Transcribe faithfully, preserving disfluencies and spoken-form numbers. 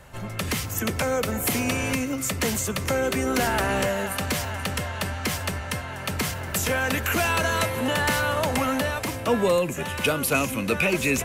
Through urban fields and suburban life, turn the crowd up now. We'll never... A world which jumps out from the pages